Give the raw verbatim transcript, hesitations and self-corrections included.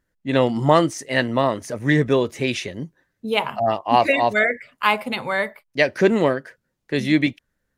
you know, months and months of rehabilitation. Yeah. Uh, off, couldn't off, work. I couldn't work. Yeah. Couldn't work because you be